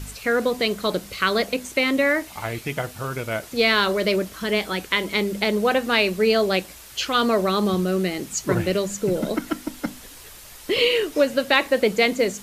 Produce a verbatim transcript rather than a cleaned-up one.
terrible thing called a palate expander. I think I've heard of that. Yeah, where they would put it like, and, and, and one of my real like trauma-rama moments from right. middle school was the fact that the dentist